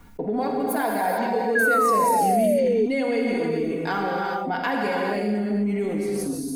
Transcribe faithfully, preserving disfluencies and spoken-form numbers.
Okpomọkụ taa ga-adị ogo Celsius iri na-enweghị ohere anwụ, ma a ga-enwe nnukwu mmiri ozuzo.